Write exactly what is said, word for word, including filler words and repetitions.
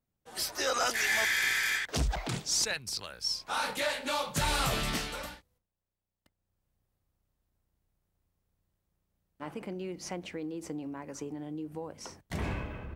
Still ugly, mo- Senseless. I get knocked down. I think a new century needs a new magazine and a new voice.